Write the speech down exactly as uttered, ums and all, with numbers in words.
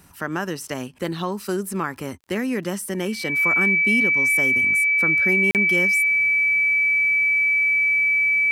For Mother's Day, then Whole Foods Market. They're your destination for unbeatable savings. From premium gifts